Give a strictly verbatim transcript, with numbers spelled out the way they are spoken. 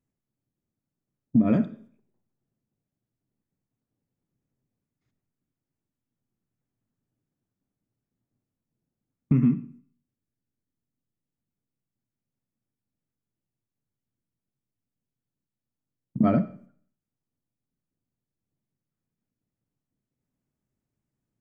¿Vale? Ujú. ¿Vale?